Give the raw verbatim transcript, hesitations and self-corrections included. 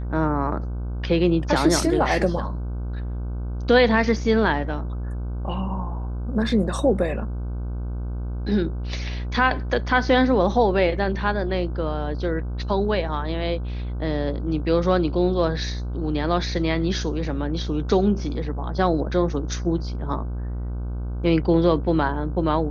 嗯，可以给你讲讲这个事情。对，他是新来的。哦，那是你的后辈了。嗯，他他他虽然是我的后辈，但他的那个就是称谓哈，因为呃，你比如说你工作十五年到十年，你属于什么？你属于中级是吧？像我这种属于初级哈，因为工作不满不满五。